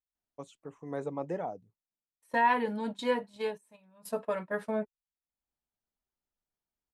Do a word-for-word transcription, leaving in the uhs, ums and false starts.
Gosto de perfume mais amadeirado. Sério? No dia a dia, assim, vamos supor, um perfume